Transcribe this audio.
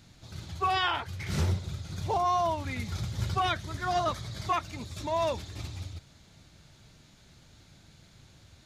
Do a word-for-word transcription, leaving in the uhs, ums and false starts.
Fuck! Holy fuck! Look at all the fucking smoke!